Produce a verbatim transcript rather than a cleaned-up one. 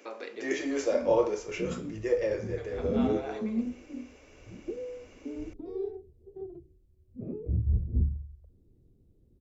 Do you use like all the social media apps that there were? Uh, I mean,